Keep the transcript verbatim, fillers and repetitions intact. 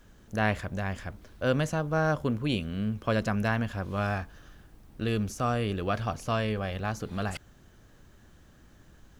ได้ครับได้ครับเออไม่ทราบว่าคุณผู้หญิงพอจะจำได้ไหมครับว่าลืมสร้อยหรือว่าถอดสร้อยไว้ล่าสุดเมื่อไหร่